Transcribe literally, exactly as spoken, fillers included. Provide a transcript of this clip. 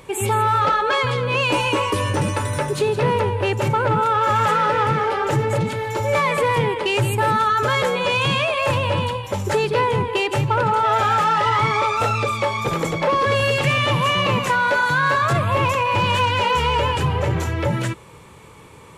सामने जिगर के पास, नजर के सामने जिगर के पास कोई रहता है।